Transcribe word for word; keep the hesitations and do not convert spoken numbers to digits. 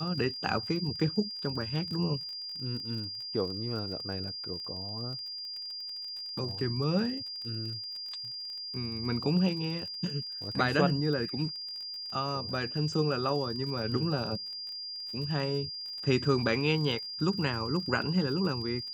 để tạo cái một cái hook trong bài hát, đúng không? Ừm, ừm, kiểu như là dạo này là, kiểu, có Bầu trời có mới, ừm, ừm, mình cũng hay nghe. có thanh Bài đó hình xuân. như là cũng ờ, Ồ, bài Thanh Xuân là lâu rồi nhưng mà đúng ừm. là cũng hay. Thì thường bạn nghe nhạc lúc nào, lúc rảnh hay là lúc làm việc?